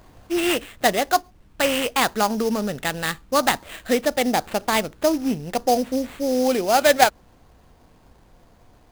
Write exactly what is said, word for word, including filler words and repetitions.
พี่แต่เนี้ยก็ไปแอบลองดูมาเหมือนกันนะว่าแบบเฮ้ยจะเป็นแบบสไตล์แบบเจ้าหญิงกระโปรงฟูๆหรือว่าเป็นแบบ